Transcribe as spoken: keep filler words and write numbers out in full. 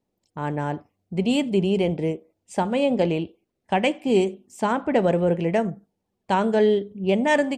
ஆனால் திடீர் திடீரென்று சமயங்களில் கடைக்கு சாப்பிட வருபவர்களிடம் தாங்கள் என்ன அருந்தி